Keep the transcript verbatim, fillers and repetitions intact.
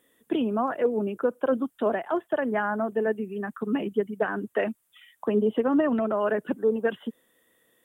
primo e unico traduttore australiano della Divina Commedia di Dante. Quindi secondo me è un onore per l'università